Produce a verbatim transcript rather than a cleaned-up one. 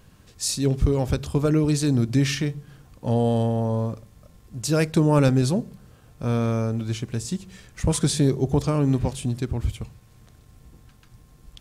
Si on peut en fait revaloriser nos déchets en... directement à la maison, euh, nos déchets plastiques, je pense que c'est au contraire une opportunité pour le futur.